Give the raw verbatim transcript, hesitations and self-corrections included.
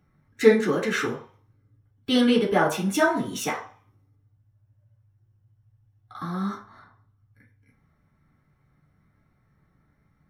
斟酌着说。丁力的表情僵了一下。啊，